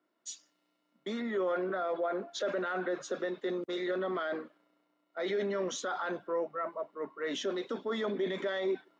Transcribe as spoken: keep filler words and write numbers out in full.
billion, uh, seven hundred seventeen million naman, ayun yung sa unprogrammed appropriation. Ito po yung binigay